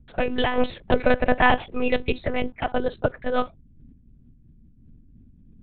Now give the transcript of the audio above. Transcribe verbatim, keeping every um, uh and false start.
Els ulls blancs, el retratat, mira fixament cap a l'espectador.